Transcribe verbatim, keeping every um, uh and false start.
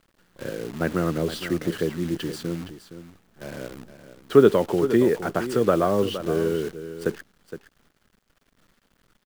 euh, Nightmare on Elm Street, les Freddy, les Jason. Euh, toi, de ton côté, à partir de l'âge de cette